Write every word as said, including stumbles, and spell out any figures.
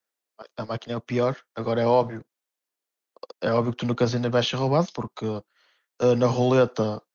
A máquina é o pior. Agora é óbvio, é óbvio que tu no casino vais ser roubado porque eh, na roleta